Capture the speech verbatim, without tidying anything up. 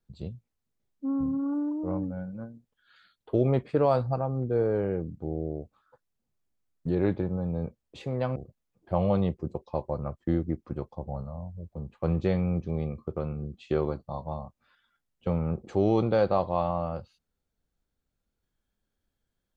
그지? 음, 그러면은 도움이 필요한 사람들 뭐 예를 들면은 식량 병원이 부족하거나 교육이 부족하거나 혹은 전쟁 중인 그런 지역에다가 좀 좋은 데다가